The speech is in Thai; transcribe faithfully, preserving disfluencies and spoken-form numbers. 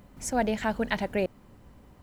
สวัสดีค่ะคุณอรรถกฤษ